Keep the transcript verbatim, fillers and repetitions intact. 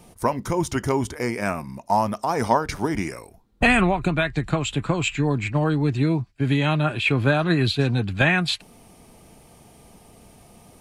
from Coast to Coast A M on iHeartRadio. And welcome back to Coast to Coast. George Noory with you. Viviana Chiavelli is in advanced